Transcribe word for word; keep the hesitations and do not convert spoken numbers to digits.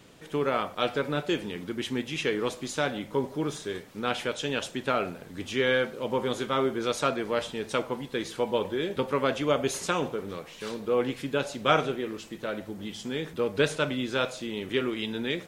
która alternatywnie, gdybyśmy dzisiaj rozpisali konkursy na świadczenia szpitalne, gdzie obowiązywałyby zasady właśnie całkowitej swobody, doprowadziłaby z całą pewnością do likwidacji bardzo wielu szpitali publicznych, do destabilizacji wielu innych.